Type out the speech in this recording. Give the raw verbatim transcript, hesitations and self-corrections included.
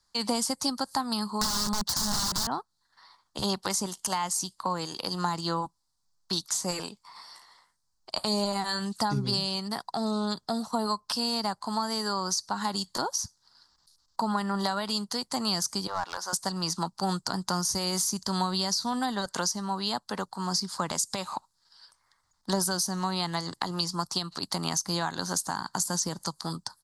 Desde ese tiempo también jugaba mucho Mario, eh, pues el clásico, el, el Mario Pixel. Eh, Sí. También un, un juego que era como de dos pajaritos, como en un laberinto y tenías que llevarlos hasta el mismo punto. Entonces, si tú movías uno, el otro se movía, pero como si fuera espejo. Los dos se movían al, al mismo tiempo y tenías que llevarlos hasta, hasta cierto punto.